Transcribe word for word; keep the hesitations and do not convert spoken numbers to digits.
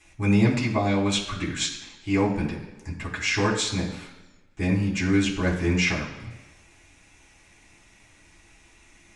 When the empty vial was produced, he opened it and took a short sniff. Then he drew his breath in sharply.